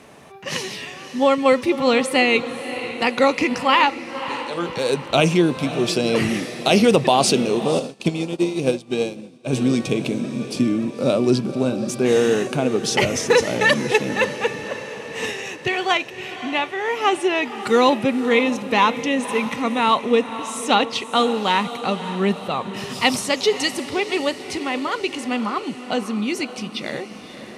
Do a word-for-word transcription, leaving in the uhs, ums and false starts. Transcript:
More and more people are saying, that girl can clap. I hear people saying, I hear the bossa nova community has been, has really taken to uh, Elizabeth Lens. They're kind of obsessed, as I understand it. They're like, never has a girl been raised Baptist and come out with such a lack of rhythm. I'm such a disappointment with to my mom because my mom was a music teacher.